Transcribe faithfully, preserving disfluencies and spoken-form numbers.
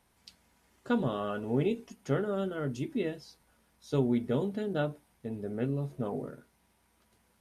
Come on, we need to turn on our G P S so we don't end up in the middle of nowhere.